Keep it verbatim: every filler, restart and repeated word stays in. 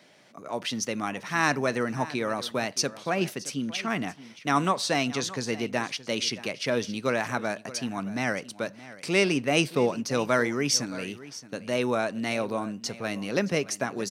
options they might have had, whether in hockey or elsewhere, to play for Team China. Now, I'm not saying just because they did that, they should get chosen. You've got to have a, a team on merit, but clearly they thought until very recently that they were nailed on to play in the Olympics. That was